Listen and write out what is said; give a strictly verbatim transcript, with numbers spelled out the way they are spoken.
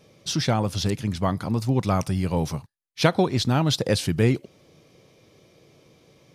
Sociale Verzekeringsbank aan het woord laten hierover. Jacco is namens de S V B